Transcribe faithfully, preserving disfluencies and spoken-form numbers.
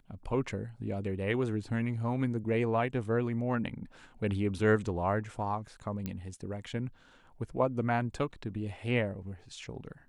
A poacher, the other day, was returning home in the gray light of early morning when he observed a large fox coming in his direction, with what the man took to be a hare over his shoulder.